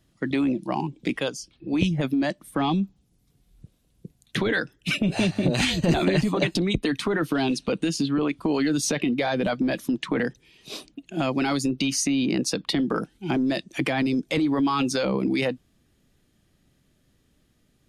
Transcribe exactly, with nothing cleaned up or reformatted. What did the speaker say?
for doing it wrong, because we have met from Twitter. Not many people get to meet their Twitter friends, but this is really cool. You're the second guy that I've met from Twitter. Uh, when I was in D C in September, I met a guy named Eddie Ramonzo, and we had